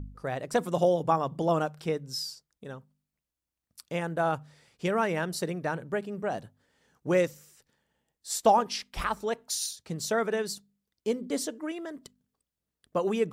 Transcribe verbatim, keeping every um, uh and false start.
cred, except for the whole Obama blown up kids, you know. And uh, here I am sitting down at Breaking Bread with staunch Catholics, conservatives in disagreement. But we agree